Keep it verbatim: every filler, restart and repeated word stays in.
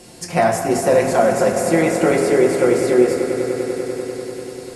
cast, the aesthetics are, it's like serious story, serious story, serious